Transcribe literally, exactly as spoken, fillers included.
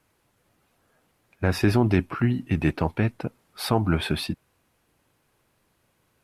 La saison des pluies et des tempêtes semble se situer